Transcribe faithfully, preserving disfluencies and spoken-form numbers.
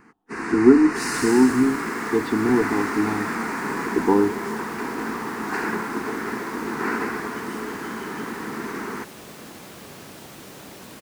The wind told me what you know about life, the boy.